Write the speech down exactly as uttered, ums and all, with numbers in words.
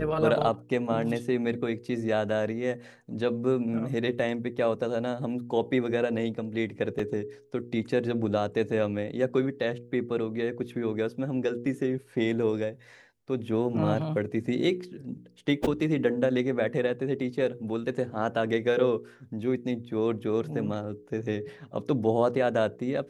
वाला पर बहुत। आपके मारने से मेरे को एक चीज याद आ रही है। जब हाँ। मेरे टाइम पे क्या होता था ना, हम कॉपी वगैरह नहीं कंप्लीट करते थे, तो टीचर जब बुलाते थे हमें, या कोई भी टेस्ट पेपर हो गया या कुछ भी हो गया, उसमें हम गलती से फेल हो गए, तो जो हाँ मार हाँ पड़ती थी, एक स्टिक होती थी, डंडा लेके बैठे रहते थे टीचर, बोलते थे हाथ आगे करो, जो इतनी जोर जोर से हम्म, मारते थे। अब तो बहुत याद आती है। अब